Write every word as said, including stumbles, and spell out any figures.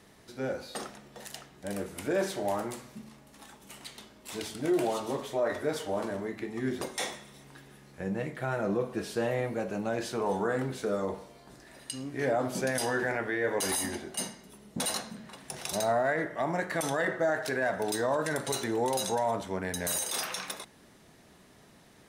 this. And if this one, this new one looks like this one, then we can use it. And they kind of look the same, got the nice little ring, so yeah, I'm saying we're going to be able to use it. Alright, I'm going to come right back to that, but we are going to put the oil bronze one in there.